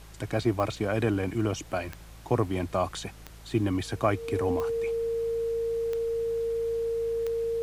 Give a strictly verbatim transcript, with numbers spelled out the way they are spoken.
sitä käsivarsia edelleen ylöspäin, korvien taakse, sinne missä kaikki romahti.